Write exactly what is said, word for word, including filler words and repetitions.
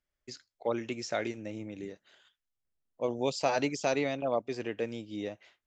इस क्वालिटी की साड़ी नहीं मिली है। और वो सारी की सारी मैंने वापस रिटर्न ही की है।